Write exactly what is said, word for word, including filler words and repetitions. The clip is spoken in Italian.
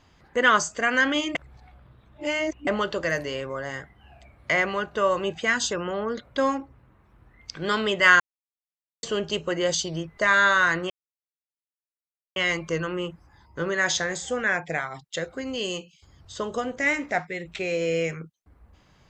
Però stranamente è molto gradevole, è molto, mi piace molto, non mi dà nessun tipo di acidità, niente, non mi, non mi lascia nessuna traccia. E quindi sono contenta perché